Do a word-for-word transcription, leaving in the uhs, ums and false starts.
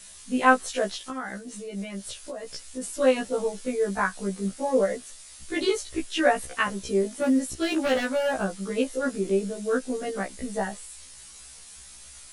The outstretched arms, the advanced foot, the sway of the whole figure backwards and forwards, produced picturesque attitudes, and displayed whatever of grace or beauty the workwoman might possess.